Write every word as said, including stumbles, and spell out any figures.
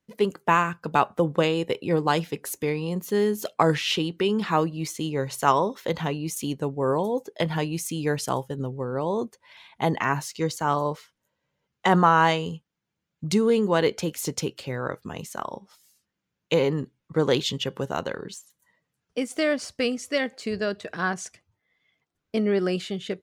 think back about the way that your life experiences are shaping how you see yourself and how you see the world and how you see yourself in the world, and ask yourself, am I doing what it takes to take care of myself in relationship with others? Is there a space there too, though, to ask in relationship